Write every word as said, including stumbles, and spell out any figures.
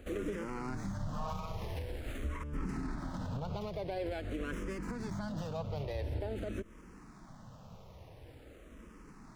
またまただいぶ空きまして、くじさんじゅうろっぷんです。